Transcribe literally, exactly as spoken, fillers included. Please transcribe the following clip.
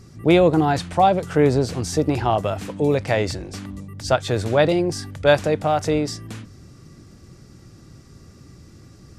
We organise private cruises on Sydney Harbour for all occasions, such as weddings, birthday parties,